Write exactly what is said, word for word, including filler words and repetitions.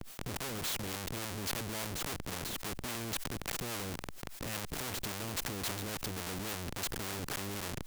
The horse maintained his headlong swiftness, with wings flipped forward, and, forced in most cases left into the wind his career created.